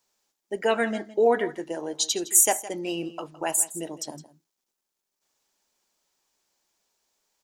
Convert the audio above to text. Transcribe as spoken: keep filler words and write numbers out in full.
The government ordered the village to accept the name of West Middleton.